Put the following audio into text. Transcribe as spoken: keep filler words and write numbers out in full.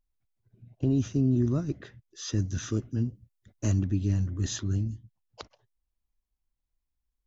"Anything you like," said the footman, and began whistling.